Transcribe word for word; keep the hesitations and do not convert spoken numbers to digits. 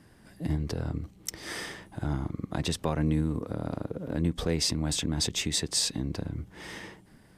And um, um, I just bought a new uh, a new place in Western Massachusetts, and um,